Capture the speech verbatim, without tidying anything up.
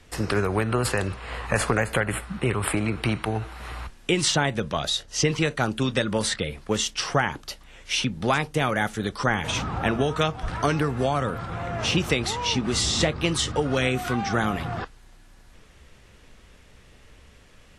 Through the windows, and that's when I started, you know, feeling people. Inside the bus, Cynthia Cantu del Bosque was trapped. She blacked out after the crash and woke up underwater. She thinks she was seconds away from drowning.